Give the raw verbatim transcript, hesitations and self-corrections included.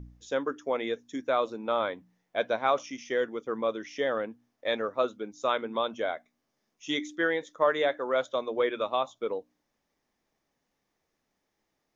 December twentieth, two thousand nine, at the house she shared with her mother Sharon and her husband Simon Monjack. She experienced cardiac arrest on the way to the hospital.